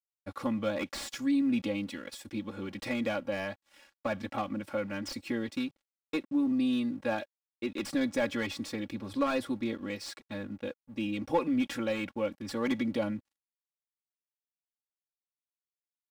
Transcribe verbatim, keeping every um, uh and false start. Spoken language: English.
Akumba extremely dangerous for people who are detained out there by the Department of Homeland Security, it will mean that it, it's no exaggeration to say that people's lives will be at risk, and that the important mutual aid work that is already being done